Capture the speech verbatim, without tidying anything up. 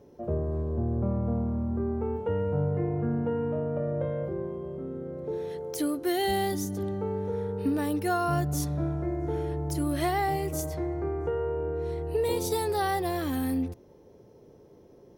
Du bist mein Gott, du hältst mich in deiner Hand.